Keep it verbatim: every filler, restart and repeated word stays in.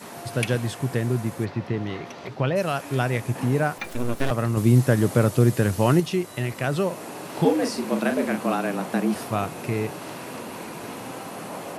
sta già discutendo di questi temi. E qual era l'aria che tira? Secondo me l'avranno vinta gli operatori telefonici, e nel caso come si potrebbe calcolare la tariffa che